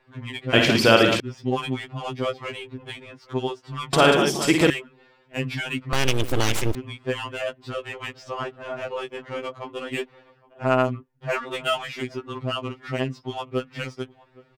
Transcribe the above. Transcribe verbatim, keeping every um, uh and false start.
Nations outage. This morning we apologize for any inconvenience caused. Timetables, ticketing, and journey planning information can be found at uh, their website, uh, adelaide metro dot com dot a u. Um, apparently no issues at the Department of Transport, but just a